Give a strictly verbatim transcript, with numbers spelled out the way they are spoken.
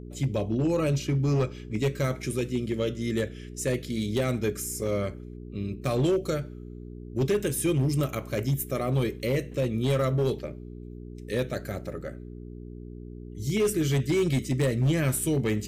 Ти-бабло раньше было, где капчу за деньги водили, всякие Яндекс, Толока. Вот это все нужно обходить стороной. Это не работа. Это каторга. Если же деньги тебя не особо интересуют,